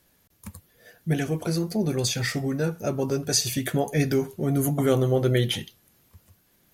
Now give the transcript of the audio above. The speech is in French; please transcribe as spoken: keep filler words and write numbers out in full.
Mais les représentants de l'ancien shogunat abandonnent pacifiquement Edo au nouveau gouvernement de Meiji.